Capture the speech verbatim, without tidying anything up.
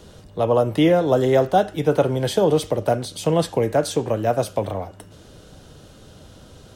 La valentia, la lleialtat i determinació dels espartans són les qualitats subratllades pel relat.